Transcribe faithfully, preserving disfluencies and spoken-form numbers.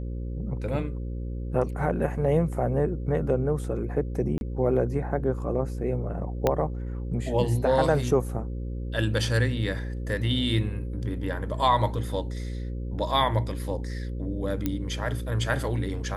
تمام. طب هل احنا ينفع ن- نقدر نوصل للحتة دي، ولا دي حاجة خلاص هي م- ورا ومش استحالة والله نشوفها؟ البشرية تدين ب- ب- يعني بأعمق الفضل، بأعمق الفضل، ومش عارف، أنا مش عارف أقول إيه، مش